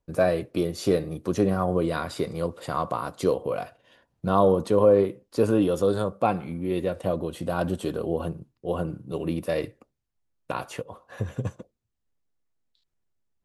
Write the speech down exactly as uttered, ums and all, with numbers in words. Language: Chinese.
在边线，你不确定它会不会压线，你又想要把它救回来，然后我就会就是有时候就半鱼跃这样跳过去，大家就觉得我很我很努力在打球。